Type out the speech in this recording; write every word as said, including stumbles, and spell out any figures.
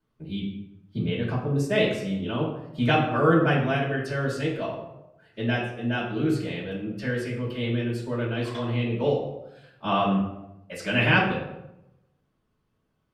He he made a couple mistakes. He, you know, he got burned by Vladimir Tarasenko in that in that Blues game, and Tarasenko came in and scored a nice one-handed goal. Um, it's gonna happen.